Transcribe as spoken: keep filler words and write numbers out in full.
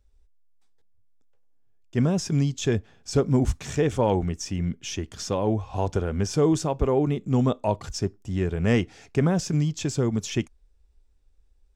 Gemäss Nietzsche sollte man auf keinen Fall mit seinem Schicksal hadern. Man soll es aber auch nicht nur akzeptieren. Nein, gemäss Nietzsche soll man das Schicksal